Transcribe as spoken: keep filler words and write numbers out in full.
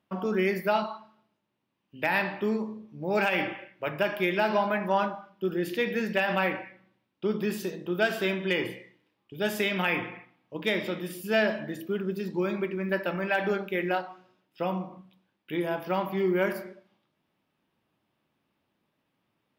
to raise the dam to more height, but the Kerala government want to restrict this dam height to this to the same place, to the same height. Okay, so this is a dispute which is going between the Tamil Nadu and Kerala from from few years.